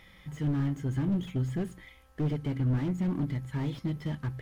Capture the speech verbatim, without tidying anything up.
nationalen Zusammenschlusses bildet der gemeinsam unterzeichnete